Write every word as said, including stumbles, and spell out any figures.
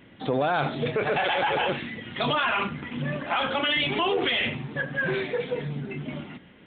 to last. Come on, I'm, how come it ain't moving?